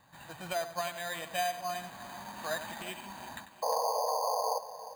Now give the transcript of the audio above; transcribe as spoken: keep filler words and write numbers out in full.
This is our primary attack line for extrication.